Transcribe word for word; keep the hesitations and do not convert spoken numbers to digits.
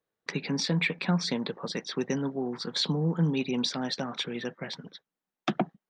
Concentric calcium deposits within the walls of small and medium-sized arteries are present.